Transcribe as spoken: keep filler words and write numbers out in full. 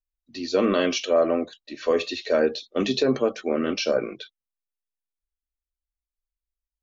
die Sonneneinstrahlung, die Feuchtigkeit und die Temperaturen entscheidend.